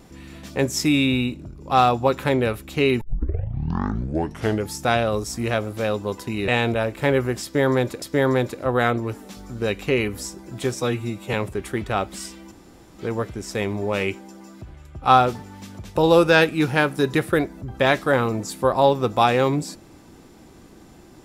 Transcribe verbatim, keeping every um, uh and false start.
and see uh, what kind of cave, what kind of styles you have available to you, and uh, kind of experiment experiment around with the caves just like you can with the treetops. They work the same way. Uh, below that you have the different backgrounds for all of the biomes.